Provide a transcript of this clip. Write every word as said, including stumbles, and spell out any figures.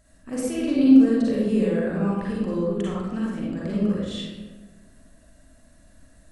I stayed in England a year among people who talked nothing but English.